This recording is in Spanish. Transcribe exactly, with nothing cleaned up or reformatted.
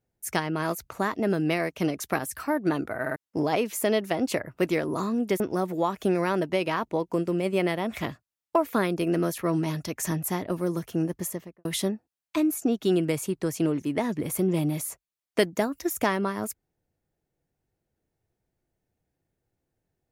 SkyMiles Platinum American Express card member. Life's an adventure with your long-distance love walking around the Big Apple con tu media naranja. Or finding the most romantic sunset overlooking the Pacific Ocean. And sneaking in besitos inolvidables in Venice. The Delta SkyMiles